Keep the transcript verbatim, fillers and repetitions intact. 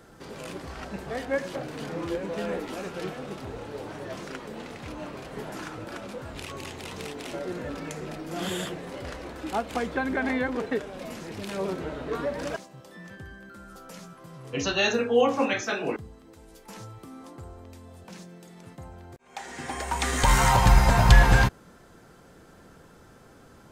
आज पहचान का नहीं है कोई। It's a Jay's report from Nexon World.